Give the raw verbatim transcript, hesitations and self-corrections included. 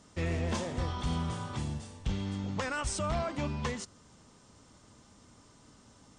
When I saw your face